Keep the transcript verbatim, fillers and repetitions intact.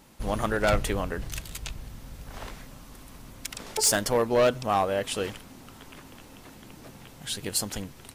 one hundred out of two hundred. Centaur blood? Wow, they actually actually give something